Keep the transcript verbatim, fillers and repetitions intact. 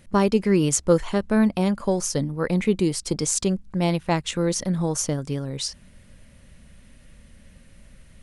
By degrees, both Hepburn and Colson were introduced to distinct manufacturers and wholesale dealers.